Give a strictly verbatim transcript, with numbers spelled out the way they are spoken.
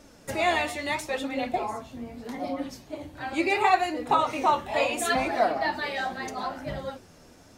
Spanish, your next fish will be named Pace. You could have it called, be called Pacemaker.